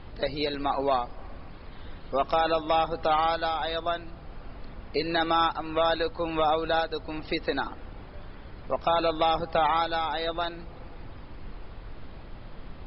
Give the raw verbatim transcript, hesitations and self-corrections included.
فهي المأوى. وقال الله تعالى أيضا إنما أموالكم وأولادكم فتنة. وقال الله تعالى أيضا